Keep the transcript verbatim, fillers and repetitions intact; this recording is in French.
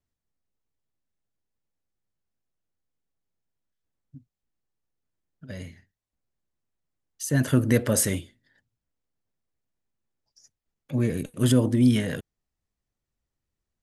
Ouais. C'est un truc dépassé. Oui, aujourd'hui, euh,